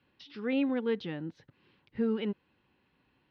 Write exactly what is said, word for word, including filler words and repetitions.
extreme religions who in